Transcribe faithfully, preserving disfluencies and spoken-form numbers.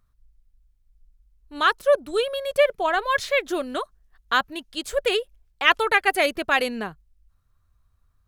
মাত্র দুই মিনিটের পরামর্শের জন্য আপনি কিছুতেই এত টাকা চাইতে পারেন না!